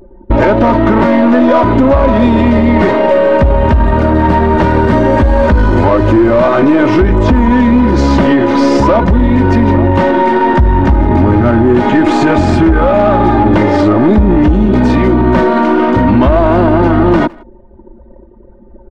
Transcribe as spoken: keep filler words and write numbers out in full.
Это крылья твои в океане житейских событий. Мы навеки все связаны нитью.